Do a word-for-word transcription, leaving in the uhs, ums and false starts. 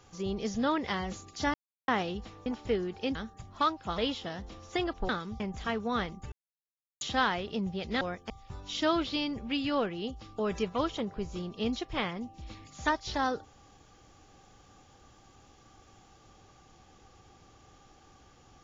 cuisine is known as Chai in food in Hong Kong, Malaysia, Singapore, and Taiwan. Chai in Vietnam, or Shojin Ryori, or devotion cuisine in Japan, Sachal